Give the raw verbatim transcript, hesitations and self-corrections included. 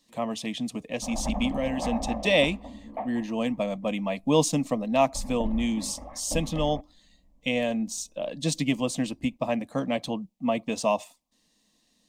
conversations with S E C beat writers, and today we are joined by my buddy Mike Wilson from the Knoxville News Sentinel. And uh, just to give listeners a peek behind the curtain, I told Mike this off